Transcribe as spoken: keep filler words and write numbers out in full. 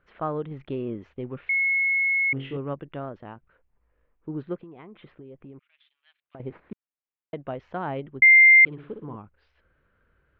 followed his gaze. They were to Robert Darzac, who was looking anxiously at the impression left by his feet side by side with foot marks.